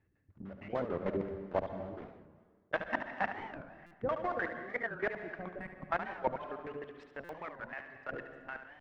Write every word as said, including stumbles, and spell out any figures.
Wonder if I didn't watch the movie. Don't worry, you're going to be able to come back. I just watched a religious film where my dad decided to